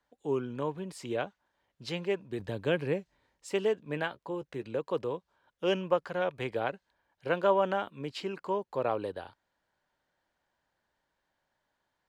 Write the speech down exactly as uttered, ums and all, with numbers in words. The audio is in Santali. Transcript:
ᱩᱞᱱᱚᱵᱷᱮᱱᱥᱤᱭᱟ ᱡᱮᱜᱮᱫ ᱵᱤᱨᱫᱟᱹᱜᱟᱲ ᱨᱮ ᱥᱮᱞᱮᱫ ᱢᱮᱱᱟᱜ ᱠᱚ ᱛᱤᱨᱞᱟᱹ ᱠᱚᱫᱚ ᱟᱹᱱ ᱵᱟᱠᱷᱨᱟ ᱵᱷᱮᱜᱟᱨ ᱨᱟᱸᱜᱟᱣᱟᱱᱟᱜ ᱢᱤᱪᱷᱤᱞ ᱠᱚ ᱠᱚᱨᱟᱣ ᱞᱮᱫᱟ ᱾